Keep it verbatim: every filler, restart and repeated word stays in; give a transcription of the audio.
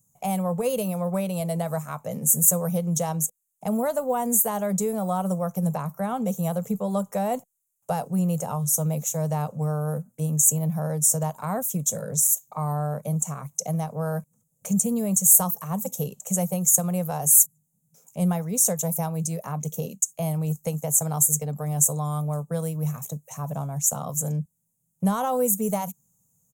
and we're waiting and we're waiting and it never happens. And so we're hidden gems. And we're the ones that are doing a lot of the work in the background, making other people look good. But we need to also make sure that we're being seen and heard so that our futures are intact and that we're continuing to self-advocate. Because I think so many of us, in my research, I found we do abdicate and we think that someone else is going to bring us along, where really we have to have it on ourselves and not always be that